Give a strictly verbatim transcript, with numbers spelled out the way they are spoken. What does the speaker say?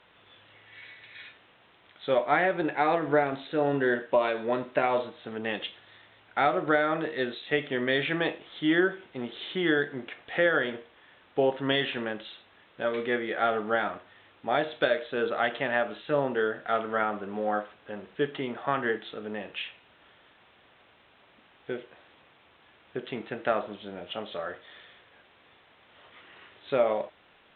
So I have an out of round cylinder by one thousandths of an inch. Out of round is taking your measurement here and here and comparing both measurements. That will give you out of round. My spec says I can't have a cylinder out of round than more than fifteen hundredths of an inch. fifteen ten thousandths of an inch, I'm sorry. So